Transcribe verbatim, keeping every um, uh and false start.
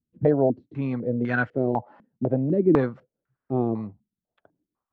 payroll team in the N F L with a negative um,